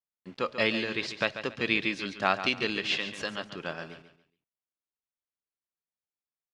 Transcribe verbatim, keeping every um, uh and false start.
è il rispetto per i risultati delle scienze naturali.